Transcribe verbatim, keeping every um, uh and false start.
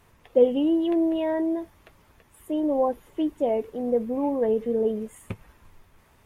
The reunion scene was featured in the Blu-ray release.